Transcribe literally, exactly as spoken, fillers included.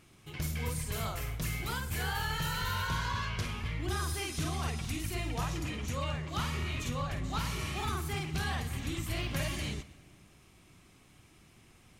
What's up? What's up? When I say George, you say Washington George. Washington George. Washington. When I say Buzz, you say President.